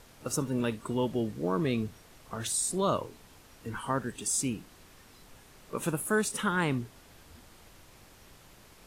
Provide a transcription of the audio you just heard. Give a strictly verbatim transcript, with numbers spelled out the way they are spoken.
of something like global warming are slow and harder to see. But for the first time,